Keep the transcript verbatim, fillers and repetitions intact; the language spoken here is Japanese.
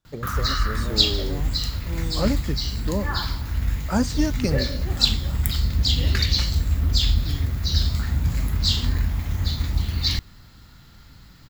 あれってどアジア圏